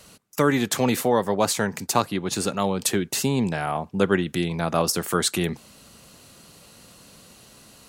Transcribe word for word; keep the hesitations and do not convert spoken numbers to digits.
thirty to twenty-four over Western Kentucky, which is an oh and two team now. Liberty being now that was their first game.